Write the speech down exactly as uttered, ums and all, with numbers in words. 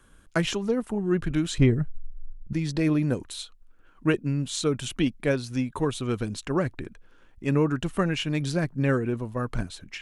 I shall therefore reproduce here these daily notes, written, so to speak, as the course of events directed, in order to furnish an exact narrative of our passage.